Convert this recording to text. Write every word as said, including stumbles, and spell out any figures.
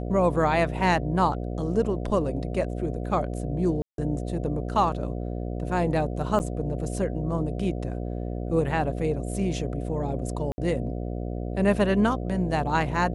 Moreover, I have had not a little pulling to get through the carts and mules into the Mercato to find out the husband of a certain Monachita, who had had a fatal seizure before I was called in, and if it had not been that I had